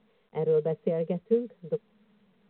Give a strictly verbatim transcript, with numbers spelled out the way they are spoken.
Erről beszélgetünk.